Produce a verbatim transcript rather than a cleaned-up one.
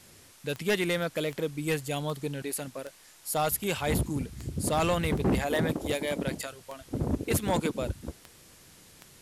दतिया जिले में collector B S Jamod के निर्देशन पर शासकीय हाई स्कूल सालोनी विद्यालय में किया गया वृक्षारोपण। इस मौके पर